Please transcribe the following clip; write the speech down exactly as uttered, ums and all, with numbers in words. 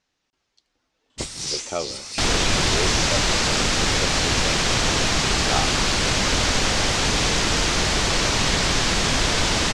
the cover.